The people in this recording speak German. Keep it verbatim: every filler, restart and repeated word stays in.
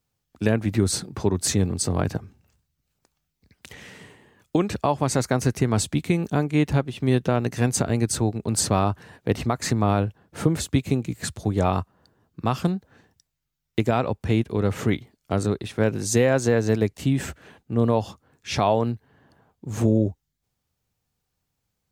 Lernvideos produzieren und so weiter. Und auch was das ganze Thema Speaking angeht, habe ich mir da eine Grenze eingezogen. Und zwar werde ich maximal fünf Speaking-Gigs pro Jahr machen, egal ob paid oder free. Also ich werde sehr, sehr selektiv nur noch schauen, wo